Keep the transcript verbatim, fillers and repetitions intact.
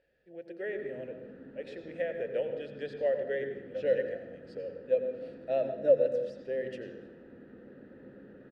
With the gravy on it, make sure we have that. Don't just discard the gravy. Sure. That kind of thing, so. Yep. Um, no, that's very true.